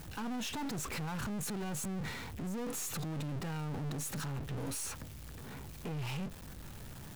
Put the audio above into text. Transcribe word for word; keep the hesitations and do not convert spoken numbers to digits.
Aber statt es krachen zu lassen, sitzt Rudi da und ist ratlos. Er hätte